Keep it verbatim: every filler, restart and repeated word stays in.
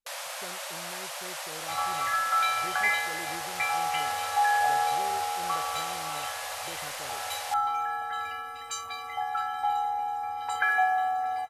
सन् उन्नाइस सय चौरासी में ब्रिटिश टेलिभिजन श्रृंखला the jewel in the crown में देखा परे।